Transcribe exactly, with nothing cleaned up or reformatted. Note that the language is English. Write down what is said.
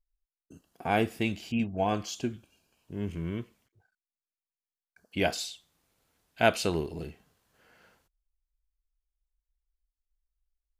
I think he wants to. Hmm. Yes, absolutely.